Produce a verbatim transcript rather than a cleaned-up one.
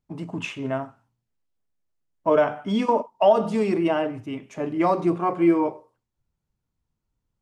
di cucina. Ora, io odio i reality, cioè li odio proprio